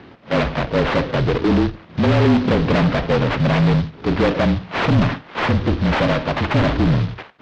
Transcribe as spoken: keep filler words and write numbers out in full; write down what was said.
oleh Kapolsek Kader Ulu melalui program Kapolres Merangin kegiatan Senah Sentuh Masyarakat secara umum